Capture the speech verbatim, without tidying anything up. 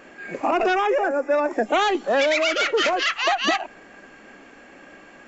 ¡No te vayas! ¡No te vayas! ¡Ay! ¡Eh, eh, eh!